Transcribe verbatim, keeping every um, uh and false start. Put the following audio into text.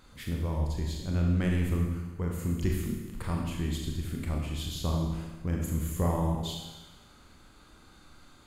of artists, and then many of them went from different countries to different countries. So some went from France